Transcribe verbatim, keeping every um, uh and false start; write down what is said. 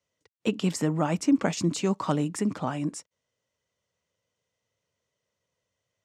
It gives the right impression to your colleagues and clients